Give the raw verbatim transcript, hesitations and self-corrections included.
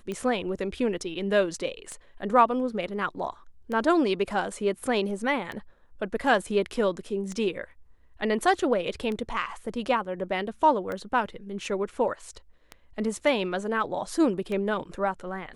be slain with impunity in those days, and Robin was made an outlaw, not only because he had slain his man, but because he had killed the king's deer. And in such a way it came to pass that he gathered a band of followers about him in Sherwood Forest, and his fame as an outlaw soon became known throughout the land.